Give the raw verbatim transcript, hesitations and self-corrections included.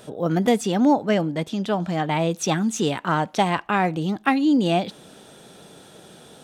我们的节目为我们的听众朋友来讲解啊，在二零二一年